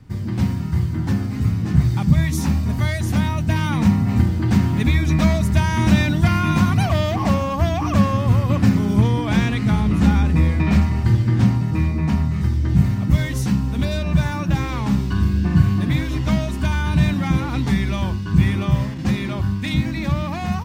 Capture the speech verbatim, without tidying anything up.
I push the first rail down. The music goes down and round. Oh, oh, oh, oh, oh, and it comes out here. I push the middle bell down. The music goes down and round. Below, below, below, below.